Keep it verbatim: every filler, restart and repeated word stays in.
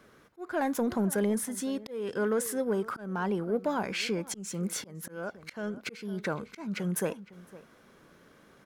乌克兰总统泽连斯基对俄罗斯围困马里乌波尔市进行谴责，称这是一种战争罪。